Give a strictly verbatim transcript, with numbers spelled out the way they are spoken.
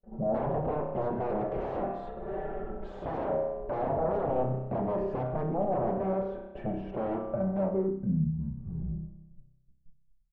multiple interactions. So, all in is a second more or less to start another